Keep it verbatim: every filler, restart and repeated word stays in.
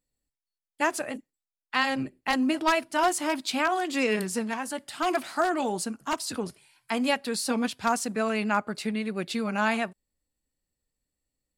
That's and and midlife does have challenges and has a ton of hurdles and obstacles. And yet there's so much possibility and opportunity, which you and I have